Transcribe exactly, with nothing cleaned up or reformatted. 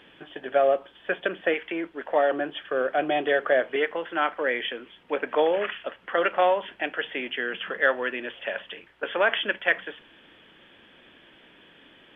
to develop system safety requirements for unmanned aircraft vehicles and operations with a goal of protocols and procedures for airworthiness testing. The selection of Texas